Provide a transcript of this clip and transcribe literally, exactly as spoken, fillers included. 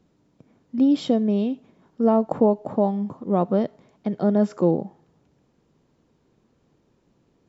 Lee Shermay Lau Kuo Kwong Robert and Ernest Goh